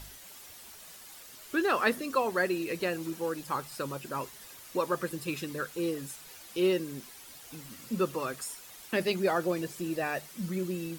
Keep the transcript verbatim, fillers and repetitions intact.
But no, I think already, again, we've already talked so much about what representation there is in the books. I think we are going to see that really